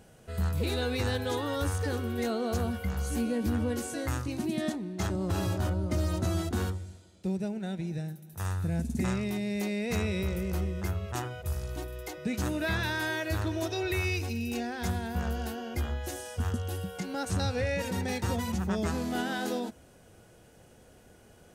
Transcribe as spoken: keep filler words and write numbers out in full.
y la vida nos cambió, sigue vivo el sentimiento. Toda una vida traté de ignorar cómo dolías, mas haberme conformado